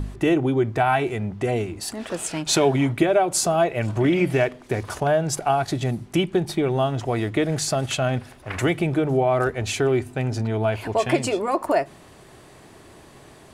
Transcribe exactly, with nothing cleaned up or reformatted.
did, we would die in days. Interesting. So you get outside and breathe that, that cleansed oxygen deep into your lungs while you're getting sunshine and drinking good water, and surely things in your life will well, change. Well, could you, real quick,